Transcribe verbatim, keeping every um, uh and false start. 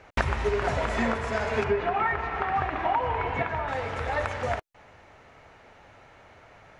George going home tonight. That's good.